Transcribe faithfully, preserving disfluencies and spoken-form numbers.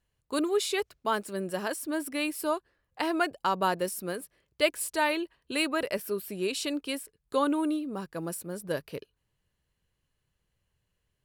کُنوُہ شیتھ پانٛژونزاہس ہَس منٛز گٔیۍ سۄ احمد آبادس منٛز ٹیکسٹائل لیبر ایسوسی ایشن کِس قونوٗنی محکمس منٛز دٲخل۔